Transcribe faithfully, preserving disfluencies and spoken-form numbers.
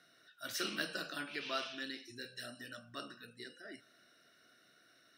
हर्षल मेहता कांड के बाद मैंने इधर ध्यान देना बंद कर दिया था।